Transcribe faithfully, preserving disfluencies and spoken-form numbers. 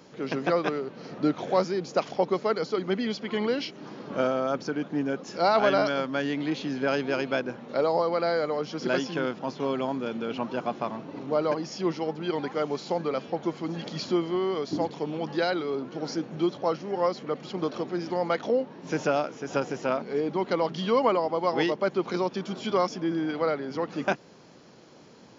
que je viens de, de croiser une star francophone. So maybe you speak English? Uh, absolutely not. Ah voilà. Uh, my English is very very bad. Alors euh, voilà, alors je sais like, pas si. Like uh, François Hollande et Jean-Pierre Raffarin. Bon, alors ici aujourd'hui, on est quand même au centre de la francophonie qui se veut centre mondial pour ces deux trois jours hein, sous l'impulsion de notre président Macron. C'est ça, c'est ça, c'est ça. Et donc alors Guillaume, alors on va voir, oui. On va pas te présenter tout de suite, hein, si les, voilà les gens qui écoutent.